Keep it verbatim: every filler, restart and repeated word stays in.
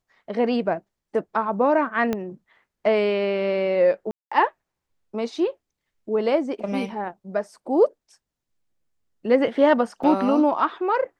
غريبة، تبقى عبارة عن آه، ورقة، ماشي، ولازق تمام. فيها بسكوت، لازق فيها بسكوت اه لونه أحمر،